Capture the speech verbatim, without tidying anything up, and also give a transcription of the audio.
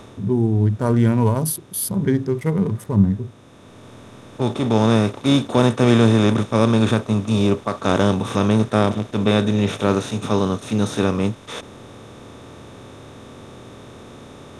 do italiano lá, sabia de todo jogador do Flamengo. Pô, que bom, né? E quarenta milhões de libras, o Flamengo já tem dinheiro pra caramba. O Flamengo tá muito bem administrado, assim, falando financeiramente.